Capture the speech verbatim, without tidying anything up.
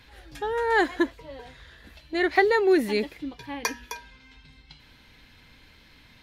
اه دايروا بحال موزيك.